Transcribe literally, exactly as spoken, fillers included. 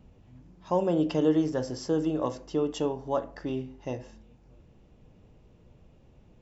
How Many Calories Does A Serving of Teochew Huat Kuih Have